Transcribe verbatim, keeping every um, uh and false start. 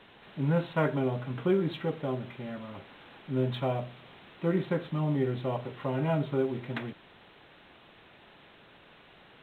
In this segment, I'll completely strip down the camera and then chop thirty-six millimeters off the front end so that we can